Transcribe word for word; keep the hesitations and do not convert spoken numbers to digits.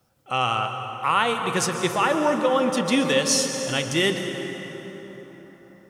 Uh, I, because if, if I were going to do this, and I did